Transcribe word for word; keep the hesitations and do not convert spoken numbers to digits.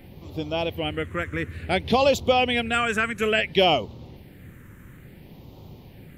in that, if I remember correctly. And Collis Birmingham now is having to let go.